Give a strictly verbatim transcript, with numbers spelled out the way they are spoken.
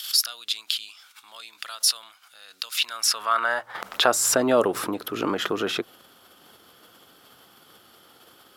zostały dzięki moim pracom dofinansowane. Czas seniorów. Niektórzy myślą, że się